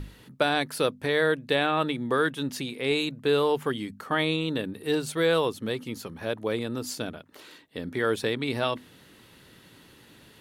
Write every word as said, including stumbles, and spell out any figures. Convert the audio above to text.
backs a pared-down emergency aid bill for Ukraine, and Israel is making some headway in the Senate. N P R's Amy Held.